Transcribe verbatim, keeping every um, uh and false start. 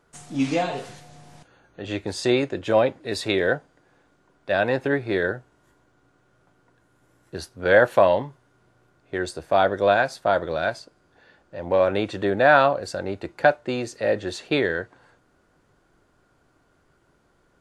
You got it. As you can see, the joint is here. Down in through here is the bare foam. Here's the fiberglass, fiberglass. And what I need to do now is I need to cut these edges here